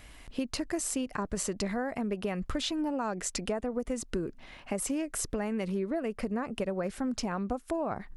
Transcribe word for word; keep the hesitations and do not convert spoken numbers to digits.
He took a seat opposite to her and began pushing the logs together with his boot, as he explained that he really could not get away from town before.